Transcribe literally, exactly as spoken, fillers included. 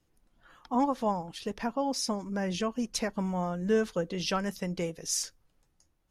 En revanche, les paroles sont majoritairement l'œuvre de Jonathan Davis.